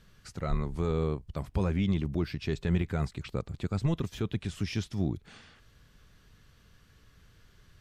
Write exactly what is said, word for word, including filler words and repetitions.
стран, в, там, в половине или в большей части американских штатов техосмотр все-таки существует.